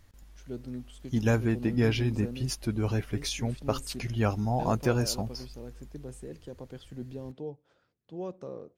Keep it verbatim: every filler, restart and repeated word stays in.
Il avait dégagé des pistes de réflexion particulièrement intéressantes. Toi, t'as